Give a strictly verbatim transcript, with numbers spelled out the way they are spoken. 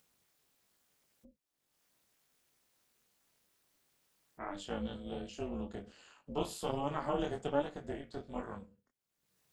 عشان الشغل وكده. بص، هو انا هقول لك، انت بقالك قد ايه بتتمرن؟